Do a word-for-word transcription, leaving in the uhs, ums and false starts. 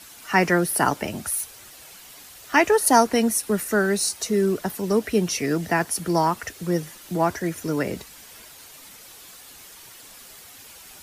hydrosalpinx. Hydrosalpinx refers to a fallopian tube that's blocked with watery fluid.